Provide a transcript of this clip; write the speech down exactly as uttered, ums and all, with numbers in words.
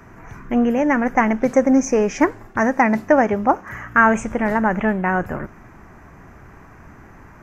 എങ്കിലേ നമ്മൾ തണുപ്പിച്ചതിന് ശേഷം അത് തണുത്ത് വരുമ്പോൾ ആവശ്യത്തിനുള്ള മധുരം ഉണ്ടാകത്തുള്ളൂ.